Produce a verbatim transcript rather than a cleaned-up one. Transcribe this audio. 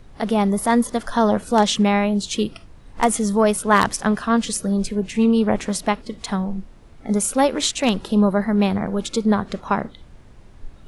Again the sensitive color flushed Marian's cheek, as his voice lapsed unconsciously into a dreamy retrospective tone, and a slight restraint came over her manner which did not depart.